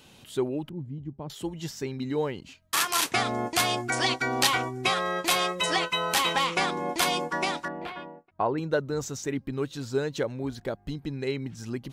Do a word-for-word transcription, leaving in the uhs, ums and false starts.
Seu outro vídeo passou de cem milhões. Além da dança ser hipnotizante, a música Pimp Named Slick